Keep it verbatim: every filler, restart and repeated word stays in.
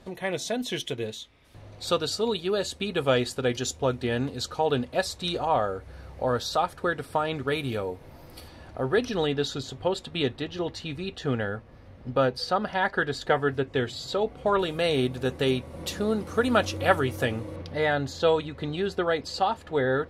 some kind of sensors to this. So this little U S B device that I just plugged in is called an S D R, or a software-defined radio. Originally this was supposed to be a digital T V tuner, but some hacker discovered that they're so poorly made that they tune pretty much everything. And so you can use the right software